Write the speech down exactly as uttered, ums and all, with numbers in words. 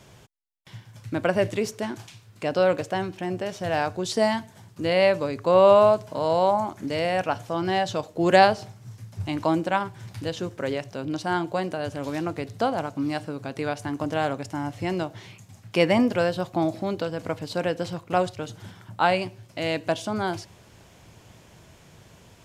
Me parece triste que a todo lo que está enfrente se le acuse de boicot o de razones oscuras en contra de sus proyectos. No se dan cuenta desde el Gobierno que toda la comunidad educativa está en contra de lo que están haciendo, que dentro de esos conjuntos de profesores, de esos claustros, hay eh, personas